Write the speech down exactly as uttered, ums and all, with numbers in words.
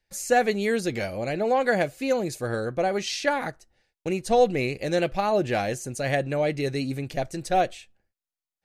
seven years ago, and I no longer have feelings for her, but I was shocked when he told me and then apologized since I had no idea they even kept in touch.